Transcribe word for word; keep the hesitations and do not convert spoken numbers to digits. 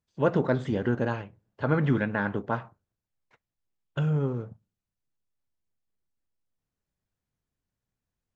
วัตถุกันเสียด้วยก็ได้ทำให้มันอยู่นานๆถูกปะเออ